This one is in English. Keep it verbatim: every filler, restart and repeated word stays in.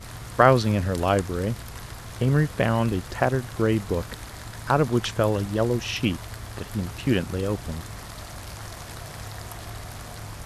Browsing in her library, Amory found a tattered gray book, out of which fell a yellow sheet that he impudently opened.